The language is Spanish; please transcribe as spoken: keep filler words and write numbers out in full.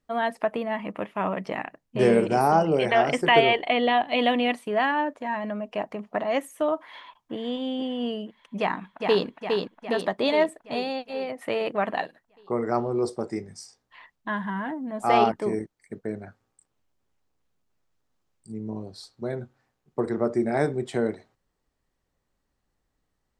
No más patinaje, por favor, ya. De Eh, verdad, estoy lo en la, dejaste, está en, pero en la, en la universidad, ya no me queda tiempo para eso. Y ya, fin, fin. Los patines eh, se guardaron. colgamos los patines. Ajá, no sé, ¿y Ah, tú? qué, qué pena. Ni modos. Bueno, porque el patinaje es muy chévere.